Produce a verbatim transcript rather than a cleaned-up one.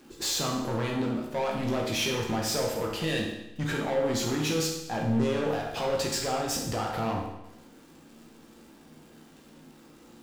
some random thought you'd like to share with myself or Ken, you can always reach us at mail at politics guys dot com.